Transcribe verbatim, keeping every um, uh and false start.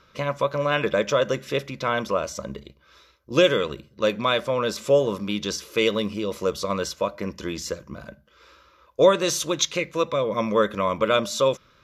Can't fucking land it. I tried like fifty times last Sunday. Literally. Like, my phone is full of me just failing heel flips on this fucking three set, man. Or this switch kick flip I'm working on. But I'm so